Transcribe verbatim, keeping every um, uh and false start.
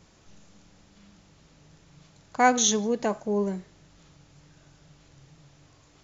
как живут акулы